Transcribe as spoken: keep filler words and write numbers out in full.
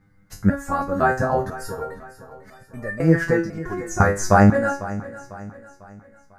Mehr fahrbereite Autos. In der Nähe stellte die Polizei zwei Männer.